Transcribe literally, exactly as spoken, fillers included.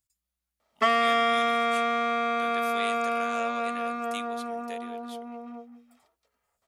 Murió en Múnich, donde fue enterrado en el antiguo cementerio del sur.